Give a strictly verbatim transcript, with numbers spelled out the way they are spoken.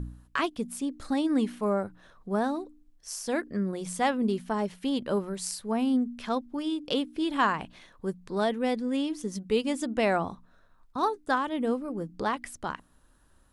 I could see plainly for, well, certainly seventy-five feet over swaying kelpweed eight feet high, with blood-red leaves as big as a barrel, all dotted over with black spots.